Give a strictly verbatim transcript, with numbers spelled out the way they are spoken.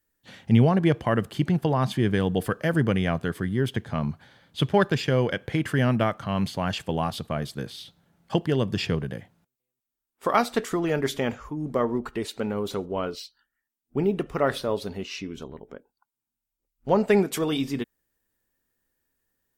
and you want to be a part of keeping philosophy available for everybody out there for years to come, support the show at patreon.com slash philosophize this. Hope you love the show today. For us to truly understand who Baruch de Spinoza was, we need to put ourselves in his shoes a little bit. One thing that's really easy to